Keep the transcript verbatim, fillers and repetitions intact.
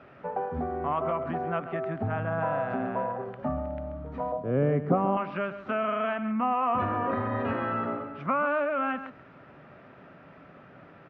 Encore plus snob que tout à l'heure. Et quand je serai mort, je veux un